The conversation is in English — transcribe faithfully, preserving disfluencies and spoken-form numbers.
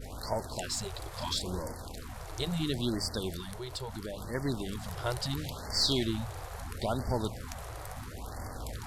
cult classic Across the World. In the interview with Steve Lee, we talk about everything from hunting, shooting, gun politics,